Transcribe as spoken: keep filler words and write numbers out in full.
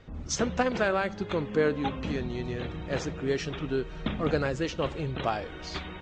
Sometimes I like to compare the European Union as a creation to the organization of empires.